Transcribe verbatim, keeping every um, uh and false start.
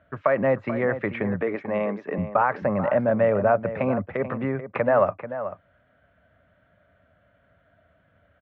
For fight nights a year featuring the biggest names in boxing and M M A without the pain of pay-per-view, Canelo.